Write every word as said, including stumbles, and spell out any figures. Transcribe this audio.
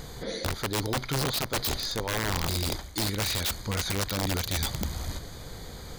On fait des groupes toujours sympathiques, c'est vraiment, et, et gracias por hacerlo tan divertido.